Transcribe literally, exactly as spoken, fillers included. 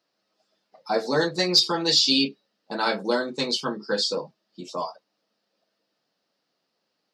I've learned things from the sheep, and I've learned things from Crystal, he thought.